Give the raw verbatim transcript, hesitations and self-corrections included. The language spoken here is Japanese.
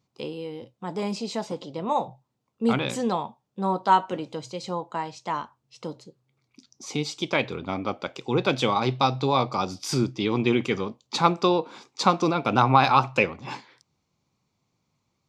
っていう、まあ、電子書籍でもみっつのノートアプリとして紹介した一つ。正式タイトルなんだったっけ？俺たちは iPad Workers ツーって呼んでるけど、ちゃんとちゃんとなんか名前あったよね。